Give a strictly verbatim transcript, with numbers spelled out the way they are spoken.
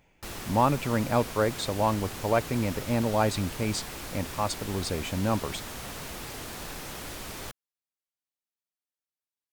monitoring outbreaks along with collecting and analyzing case and hospitalization numbers.